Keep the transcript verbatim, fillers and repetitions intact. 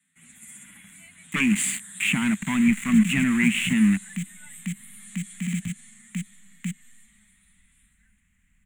face shine upon you from generation